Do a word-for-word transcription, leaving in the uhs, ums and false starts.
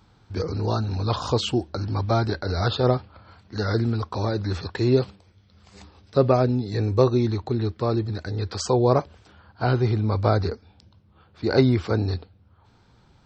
بعنوان ملخص المبادئ العشرة لعلم القواعد الفقهية. طبعا ينبغي لكل طالب أن يتصور هذه المبادئ في أي فن